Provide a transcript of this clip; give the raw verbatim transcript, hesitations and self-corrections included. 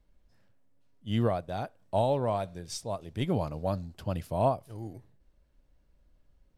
You ride that. I'll ride the slightly bigger one, a one twenty-five. Ooh.